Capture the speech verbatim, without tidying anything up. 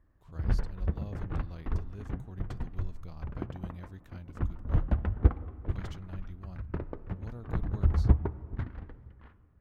Christ, and a love and delight to live according to the will of God by doing every kind of good work. Question ninety-one. What are good works?